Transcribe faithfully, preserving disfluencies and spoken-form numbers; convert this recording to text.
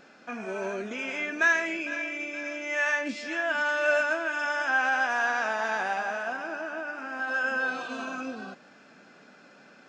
لمن يشاء